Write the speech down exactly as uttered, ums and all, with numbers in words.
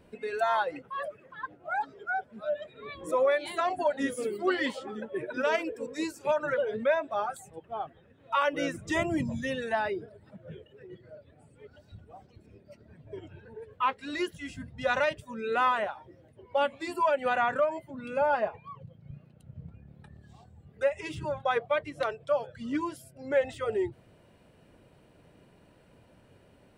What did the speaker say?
They lie. So when somebody is foolishly lying to these honorable members and is genuinely lying, at least you should be a rightful liar. But this one, you are a wrongful liar. The issue of bipartisan talk, you mentioning